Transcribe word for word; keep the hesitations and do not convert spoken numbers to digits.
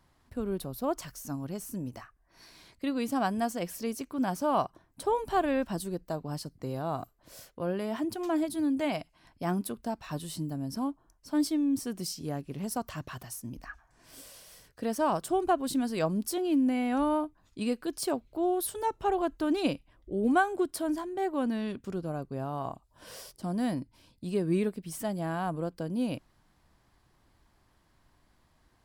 표를 줘서 작성을 했습니다. 그리고 의사 만나서 엑스레이 찍고 나서 초음파를 봐주겠다고 하셨대요. 원래 한쪽만 해주는데 양쪽 다 봐주신다면서 선심 쓰듯이 이야기를 해서 다 받았습니다. 그래서 초음파 보시면서 염증이 있네요. 이게 끝이 없고 수납하러 갔더니 오만 구천삼백 원을 부르더라고요. 저는 이게 왜 이렇게 비싸냐 물었더니